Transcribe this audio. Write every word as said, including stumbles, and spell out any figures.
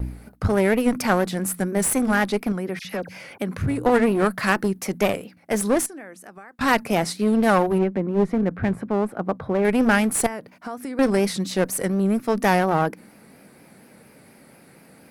Polarity Intelligence, The Missing Logic in Leadership, and pre-order your copy today. As listeners of our podcast, you know we have been using the principles of a polarity mindset, healthy relationships, and meaningful dialogue